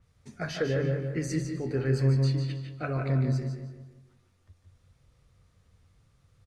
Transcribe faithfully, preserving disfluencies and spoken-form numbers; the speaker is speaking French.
H L M hésite pour des raisons éthiques à l'organiser.